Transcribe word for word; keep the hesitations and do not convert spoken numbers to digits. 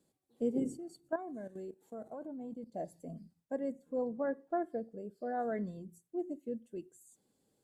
It is used primarily for automated testing, but it will work perfectly for our needs with a few tweaks.